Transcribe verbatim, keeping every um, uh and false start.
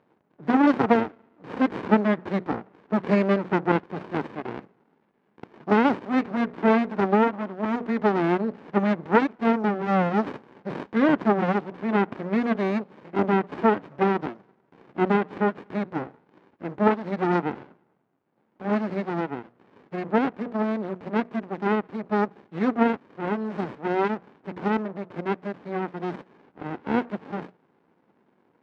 Those are the six hundred people who came in for breakfast yesterday. Last week we prayed that the Lord would woo people in, and we'd break down the walls, the spiritual walls between our community and our church building, and our church people. And boy, did he deliver. Boy, did he deliver. He brought people in who connected with other people. You brought friends as well to come and be connected here for this uh, act of